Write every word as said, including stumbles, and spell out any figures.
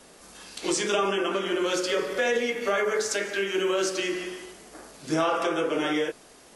उसी तरह हमने नमल यूनिवर्सिटी, पहली प्राइवेट सेक्टर यूनिवर्सिटी देहात के अंदर बनाई है।